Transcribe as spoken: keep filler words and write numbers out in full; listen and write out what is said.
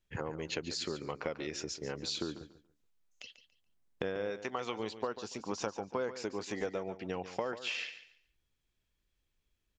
Realmente absurdo, uma cabeça assim, absurdo. É, tem mais algum esporte assim que você acompanha, que você consiga dar uma opinião forte?